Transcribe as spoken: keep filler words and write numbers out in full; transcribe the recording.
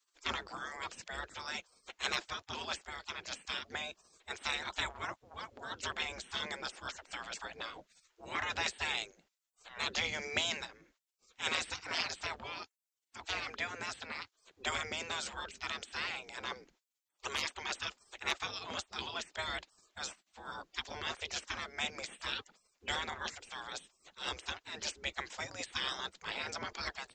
kind of grew up spiritually, and I felt the Holy Spirit kind of just stop me and say, okay, what, what words are being sung in this worship service right now? What are they saying? Now, do you mean them? And I, said, and I had to say, well, okay, I'm doing this, and I, do I mean those words that I'm saying? And I'm, I'm asking myself, and I felt almost the Holy Spirit, as for a couple of months, he just kind of made me stop during the worship service um, so, and just be completely silent, my hands in my pockets,